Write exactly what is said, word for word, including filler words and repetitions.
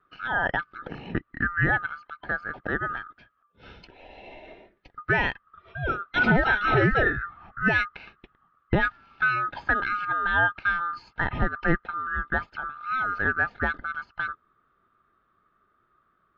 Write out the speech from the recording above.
I actually hate Uranus because of Firmament. But, hold on, hold like, let's think some Asian Americans that have opened new Western houses, that's not what I spent